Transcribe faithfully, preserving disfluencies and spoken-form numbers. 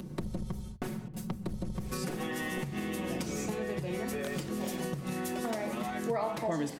Senator Vader? Okay. All right. We're all present.